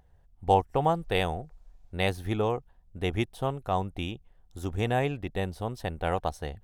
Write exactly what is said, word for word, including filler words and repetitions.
বৰ্তমান তেওঁ নেচভিলৰ Davidson county juvenile detention চেণ্টাৰত আছে।